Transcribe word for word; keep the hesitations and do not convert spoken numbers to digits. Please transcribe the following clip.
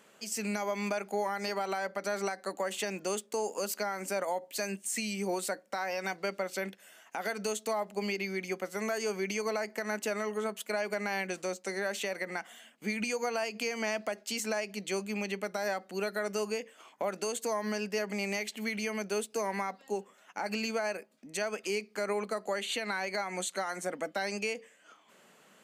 इस नवंबर को आने वाला है पचास लाख का क्वेश्चन दोस्तों, उसका आंसर ऑप्शन सी हो सकता है नब्बे परसेंट। अगर दोस्तों आपको मेरी वीडियो पसंद आई हो, वीडियो को लाइक करना, चैनल को सब्सक्राइब करना एंड दोस्तों के साथ शेयर करना। वीडियो को लाइक है मैं पच्चीस लाइक जो कि मुझे पता है आप पूरा कर दोगे। और दोस्तों हम मिलते हैं अपनी नेक्स्ट वीडियो में। दोस्तों हम आपको अगली बार जब एक करोड़ का क्वेश्चन आएगा हम उसका आंसर बताएंगे।